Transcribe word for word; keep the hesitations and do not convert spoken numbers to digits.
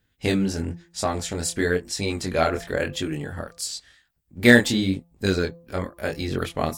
hymns and songs from the Spirit, singing to God with gratitude in your hearts. Guarantee there's a, a, a easy response